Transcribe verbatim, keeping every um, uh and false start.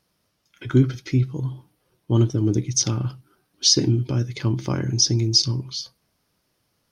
A group of people, one of them with a guitar, was sitting by the campfire and singing songs.